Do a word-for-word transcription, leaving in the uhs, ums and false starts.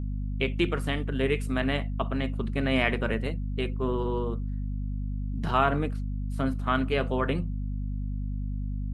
eighty percent lyrics मैंने अपने खुद के नए ऐड करे थे, एक धार्मिक संस्थान के अकॉर्डिंग